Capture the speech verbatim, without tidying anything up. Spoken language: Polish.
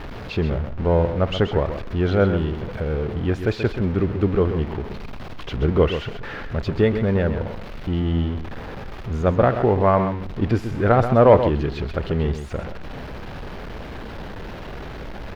Bo na przykład, jeżeli y, jesteście w tym Dubrowniku, czy Bydgoszczy, macie piękne niebo i zabrakło wam, i to jest raz na rok jedziecie w takie miejsce,